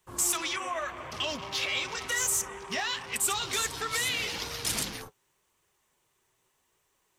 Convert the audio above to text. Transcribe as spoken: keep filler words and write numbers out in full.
So you're okay with this? Yeah, it's all good for me!